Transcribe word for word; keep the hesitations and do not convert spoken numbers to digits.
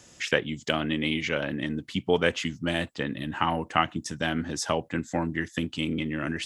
that you've done in Asia and, and the people that you've met and, and how talking to them has helped informed your thinking and your understanding